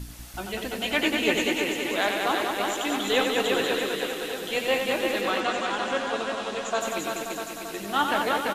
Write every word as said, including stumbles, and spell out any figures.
আমি যেটা নেগেটিভ দিয়েছি একদম এক্সট্রিম লেফট চলে যাবে গিয়ে দেখবে যে মাইনাস হান্ড্রেড পর্যন্ত আছে কিনা যদি না থাকে